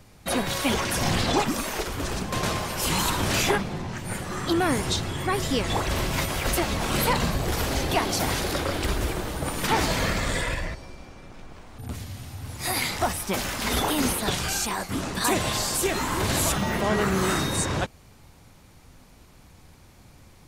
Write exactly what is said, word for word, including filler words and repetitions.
Your fate. Emerge right here. Gotcha. Busted. Insult shall be punished. Fallen leaves.